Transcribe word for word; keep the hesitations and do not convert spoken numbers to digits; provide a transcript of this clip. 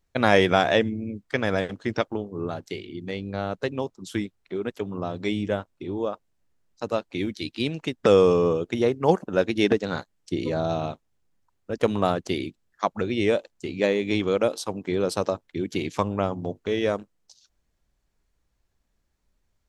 cái này là em cái này là em khuyên thật luôn là chị nên uh, take note thường xuyên, kiểu nói chung là ghi ra, kiểu uh, sao ta, kiểu chị kiếm cái tờ, cái giấy nốt hay là cái gì đó chẳng hạn, chị uh, nói chung là chị học được cái gì á chị ghi ghi vào đó, xong kiểu là sao ta, kiểu chị phân ra một cái um,